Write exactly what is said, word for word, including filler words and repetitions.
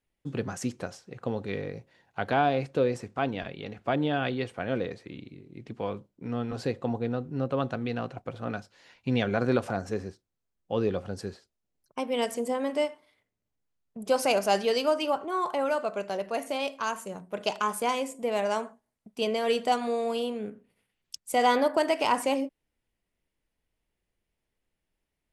supremacistas. Es como que acá esto es España y en España hay españoles y, y tipo, no, no sé, es como que no, no toman tan bien a otras personas. Y ni hablar de los franceses. Odio a los franceses. Ay, mira, sinceramente, yo sé, o sea, yo digo, digo, no, Europa, pero tal vez puede ser Asia, porque Asia es de verdad, tiene ahorita muy, se dando cuenta que Asia es